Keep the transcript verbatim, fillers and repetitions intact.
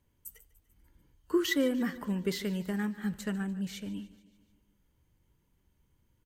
گوش محکوم به شنیدنم همچنان میشنید.